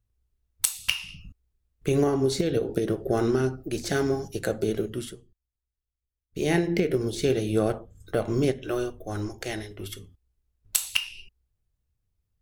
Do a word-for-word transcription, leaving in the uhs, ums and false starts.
Ping'o mchele obedo kwan ma gichamo I kabedo duto. Pien tedo mchele yot dok mit loyo kwan mokene duto.